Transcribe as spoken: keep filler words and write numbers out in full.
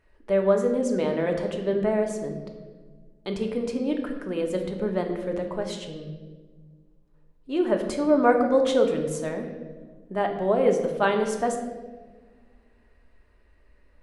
There was in his manner a touch of embarrassment, and he continued quickly as if to prevent further question. "You have two remarkable children, sir. That boy is the finest specimen."